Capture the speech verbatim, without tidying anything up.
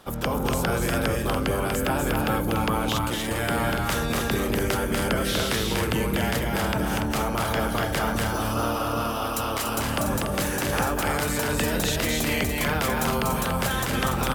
Автобус заведет номер, оставив на бумажке. Но ты не наберешь ему никогда. Помахай пока. А в моем сердечке никого.